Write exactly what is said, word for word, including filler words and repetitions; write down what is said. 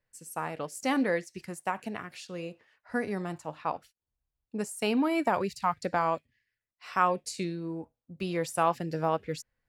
societal standards, because that can actually hurt your mental health. The same way that we've talked about how to be yourself and develop your